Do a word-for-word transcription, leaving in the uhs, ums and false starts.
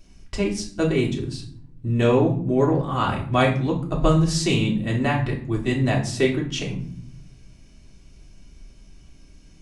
Tastes of ages. No mortal eye might look upon the scene enacted within that sacred chain.